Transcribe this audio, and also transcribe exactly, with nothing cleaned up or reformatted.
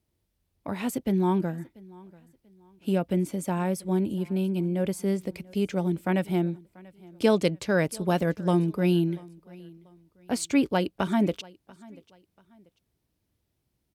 Or has it been longer? He opens his eyes one evening and notices the cathedral in front of him, gilded turrets weathered loam green, a street light behind the ch-